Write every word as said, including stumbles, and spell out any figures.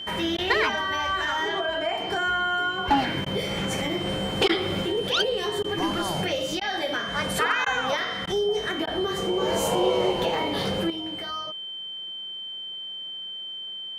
Bola Beko. Sekarang ini kayaknya yang super duper spesial deh, Mak. Soalnya ini ada emas-emasnya, kayak ada sprinkle.